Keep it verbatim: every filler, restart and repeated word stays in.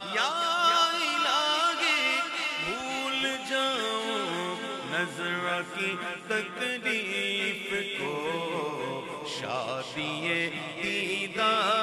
या इलाही भूल जाऊं नज़रा की तकलीफ को शादी दीदार